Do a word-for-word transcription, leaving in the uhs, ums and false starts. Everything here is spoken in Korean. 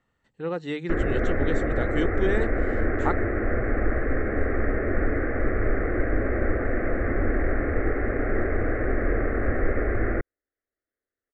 여러 가지 얘기를 좀 여쭤보겠습니다. 교육부의 박